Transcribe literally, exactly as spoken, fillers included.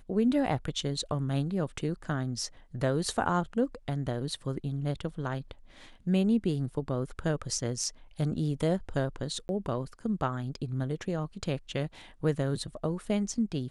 Window apertures are mainly of two kinds, those for outlook and those for the inlet of light, many being for both purposes, and either purpose or both combined in military architecture were those of offense and defense.